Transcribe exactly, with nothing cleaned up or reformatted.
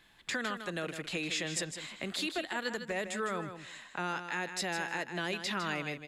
Turn off the notifications and, and keep it out of the bedroom uh, at, uh, at nighttime. It,